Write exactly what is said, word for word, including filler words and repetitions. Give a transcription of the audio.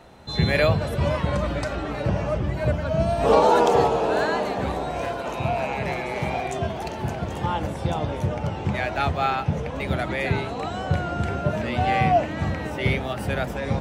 Primero. Ya tapa Nicolás Peri. Así que seguimos cero a cero.